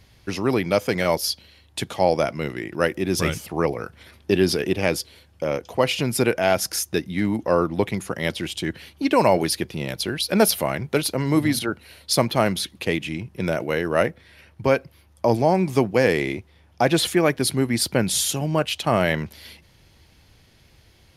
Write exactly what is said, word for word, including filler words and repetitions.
There's really nothing else to call that movie, right? It is right. a thriller. It is. A, it has uh, questions that it asks that you are looking for answers to. You don't always get the answers, and that's fine. There's uh, movies are sometimes cagey in that way, right? But along the way, I just feel like this movie spends so much time